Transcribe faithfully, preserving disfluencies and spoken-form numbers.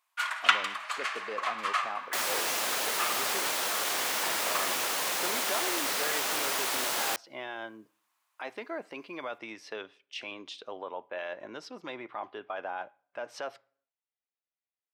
and then click the bit on your account. But so we've done very similar things in the past, and I think our thinking about these have changed a little bit. And this was maybe prompted by that that Seth